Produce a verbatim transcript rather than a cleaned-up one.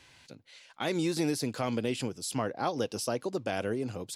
I'm using this in combination with a smart outlet to cycle the battery in hopes